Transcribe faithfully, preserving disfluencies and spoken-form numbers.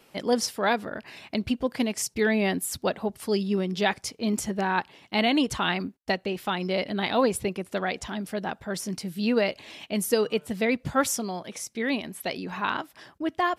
It lives forever, and people can experience what hopefully you inject into that at any time that they find it. And I always think it's the right time for that person to view it. And so it's a very personal experience that you have with that